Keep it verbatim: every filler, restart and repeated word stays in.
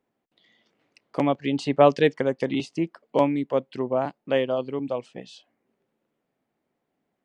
Com a principal tret característic hom hi pot trobar l'aeròdrom d'Alfés.